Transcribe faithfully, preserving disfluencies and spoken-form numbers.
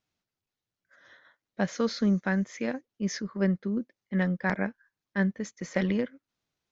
Pasó su infancia y su juventud en Ankara antes de salir